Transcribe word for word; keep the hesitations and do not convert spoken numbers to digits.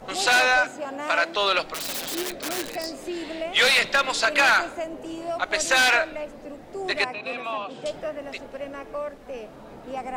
usada para todos los procesos electorales. Y hoy estamos acá, a pesar de que tenemos...